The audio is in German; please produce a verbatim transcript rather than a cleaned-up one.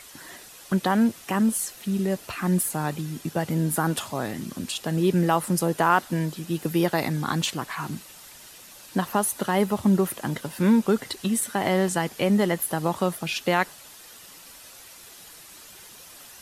Und dann ganz viele Panzer, die über den Sand rollen. Und daneben laufen Soldaten, die die Gewehre im Anschlag haben. Nach fast drei Wochen Luftangriffen rückt Israel seit Ende letzter Woche verstärkt